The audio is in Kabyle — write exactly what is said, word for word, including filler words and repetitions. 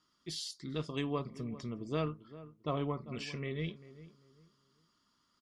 Is tella tɣiwant n tnebdar, taɣiwant n ccmini?